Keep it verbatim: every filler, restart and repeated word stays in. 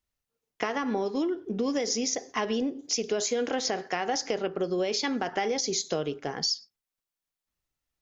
Cada mòdul duu de sis a vint situacions recercades que reprodueixen batalles històriques.